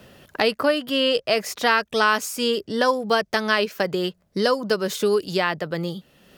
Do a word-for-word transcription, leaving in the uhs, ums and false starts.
ꯑꯩꯈꯣꯏꯒꯤ ꯑꯦꯛꯁꯇ꯭ꯔꯥ ꯀ꯭ꯂꯥꯁꯁꯤ ꯂꯧꯕ ꯇꯉꯥꯏ ꯐꯗꯦ, ꯂꯧꯗꯕꯁꯨ ꯌꯥꯗꯕꯅꯤ꯫